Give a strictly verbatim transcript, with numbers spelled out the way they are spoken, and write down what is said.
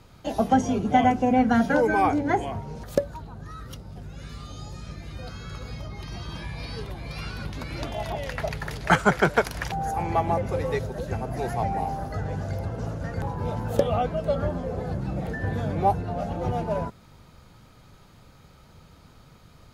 お越しいただければと存じます。サンマ祭りで今年初のサンマ。うまっ。